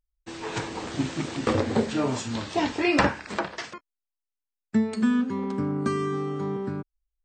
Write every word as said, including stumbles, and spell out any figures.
Ja, prima.